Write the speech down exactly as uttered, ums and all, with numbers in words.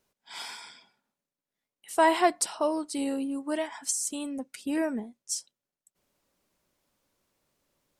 If I had told you, you wouldn't have seen the pyramids.